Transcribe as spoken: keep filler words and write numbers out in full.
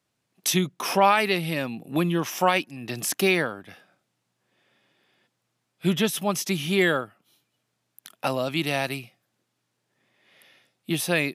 to cry to Him when you're frightened and scared, who just wants to hear, I love you, Daddy. You say,